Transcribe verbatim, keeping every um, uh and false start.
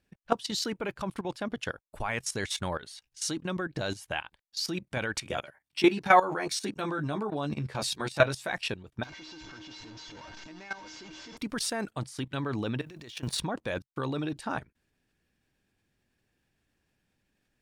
Helps you sleep at a comfortable temperature, quiets their snores. Sleep Number does that. Sleep better together. J D Power ranks Sleep Number number one in customer satisfaction with mattresses purchased in store. And now save fifty percent on Sleep Number limited edition smart beds for a limited time.